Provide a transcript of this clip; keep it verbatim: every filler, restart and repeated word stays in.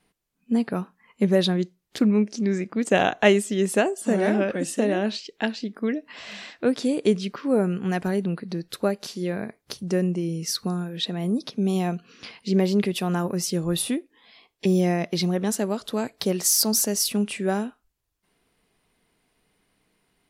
D'accord. Et ben j'invite tout le monde qui nous écoute à, à essayer ça. Ça a ouais, l'air, ça a l'air archi, archi cool. Ok. Et du coup, euh, on a parlé donc de toi qui euh, qui donne des soins euh, chamaniques, mais euh, j'imagine que tu en as aussi reçu. Et, euh, et j'aimerais bien savoir toi quelles sensations tu as